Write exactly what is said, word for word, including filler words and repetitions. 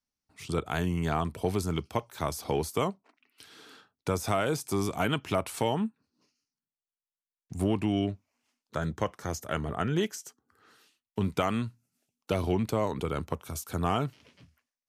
schon seit einigen Jahren professionelle Podcast-Hoster. Das heißt, das ist eine Plattform, wo du deinen Podcast einmal anlegst und dann darunter unter deinem Podcast-Kanal